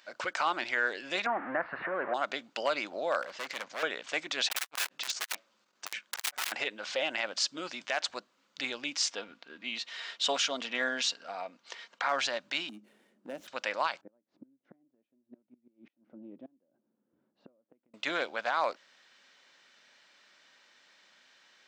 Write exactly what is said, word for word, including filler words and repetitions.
a quick comment here. They don't necessarily want a big bloody war if they could avoid it. If they could just have it, just like hitting a fan and have it smoothly, that's what the elites, the, the these social engineers, um, the powers that be, that's what they like. They like smooth transitions, no deviation from the agenda. So if they can do it without